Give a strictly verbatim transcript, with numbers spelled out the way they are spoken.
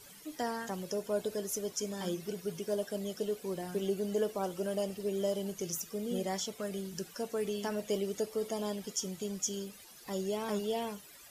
తమతో పాటు కలిసి వచ్చిన ఐదుగురు బుద్ధి గల కన్యకలు కూడా పెళ్లి విందులో పాల్గొనడానికి వెళ్లారని తెలుసుకుని నిరాశపడి దుఃఖపడి తమ తెలివి తక్కువతనానికి చింతించి అయ్యా అయ్యా